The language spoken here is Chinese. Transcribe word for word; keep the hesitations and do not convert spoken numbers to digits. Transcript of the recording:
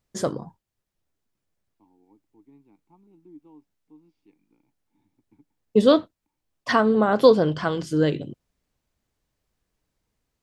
什么？哦，我我跟你讲，他们的绿豆都是咸的。你说汤吗？做成汤之类的吗？